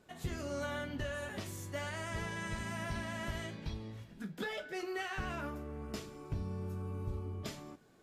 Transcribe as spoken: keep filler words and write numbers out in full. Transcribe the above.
You'll understand, the baby now.